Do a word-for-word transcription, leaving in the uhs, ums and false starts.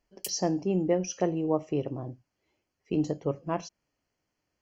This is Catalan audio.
sentint veus que li ho afirmen, fins a tornar-se